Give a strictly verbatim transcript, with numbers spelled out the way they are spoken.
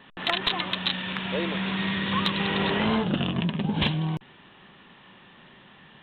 Dayı mı?